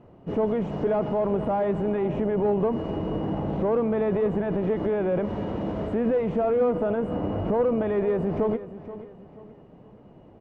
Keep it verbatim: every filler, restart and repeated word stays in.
Çok İş platformu sayesinde işimi buldum. Çorum Belediyesi'ne teşekkür ederim. Siz de iş arıyorsanız Çorum Belediyesi çok